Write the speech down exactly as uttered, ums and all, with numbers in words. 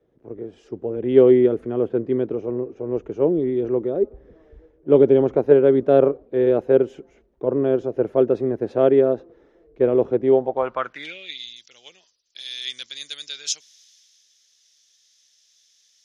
porque su poderío y al final los centímetros son, son los que son y es lo que hay. Lo que teníamos que hacer era evitar eh, hacer corners, hacer faltas innecesarias, que era el objetivo un poco del partido. Y, pero bueno, eh, independientemente de eso...